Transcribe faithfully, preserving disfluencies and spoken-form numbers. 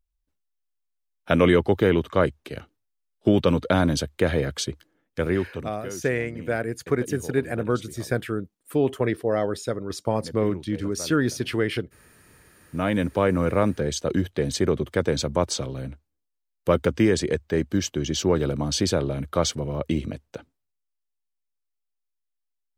Hän oli jo kokeillut kaikkea, huutanut äänensä käheäksi ja riuttanut uh, saying niin, that it's put its incident and emergency center in full twenty-four hour seven response mode due to a serious situation. Nainen painoi ranteista yhteen sidotut kätensä vatsalleen, vaikka tiesi, ettei pystyisi suojelemaan sisällään kasvavaa ihmettä.